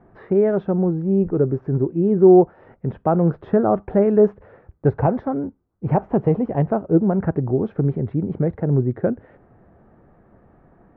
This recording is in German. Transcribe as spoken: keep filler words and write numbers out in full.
sphärischer Musik oder ein bisschen so E S O, Entspannungs-Chill-Out-Playlist. Das kann schon, ich habe es tatsächlich einfach irgendwann kategorisch für mich entschieden, ich möchte keine Musik hören.